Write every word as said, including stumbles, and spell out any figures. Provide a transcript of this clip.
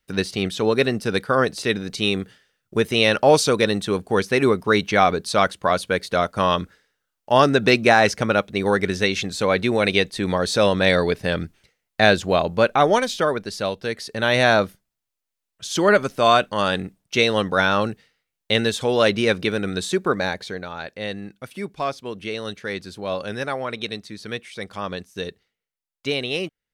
for this team. So we'll get into the current state of the team with Ian. Also get into, of course, they do a great job at Sox Prospects dot com on the big guys coming up in the organization. So I do want to get to Marcelo Mayer with him as well. But I want to start with the Celtics, and I have sort of a thought on Jaylen Brown and this whole idea of giving him the Supermax or not, and a few possible Jaylen trades as well. And then I want to get into some interesting comments that Danny Ainge